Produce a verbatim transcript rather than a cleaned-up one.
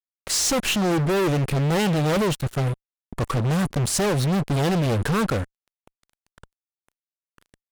exceptionally brave in commanding others to fight, but could not themselves meet the enemy and conquer.